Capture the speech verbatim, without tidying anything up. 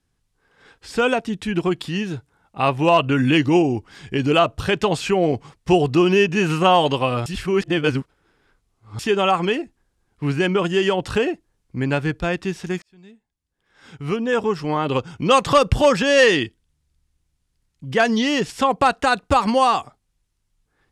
Seule attitude requise, avoir de l'ego et de la prétention pour donner des ordres. Il faut des vasous. Si dans l'armée, vous aimeriez y entrer, mais n'avez pas été sélectionné? Venez rejoindre notre projet. Gagnez cent patates par mois.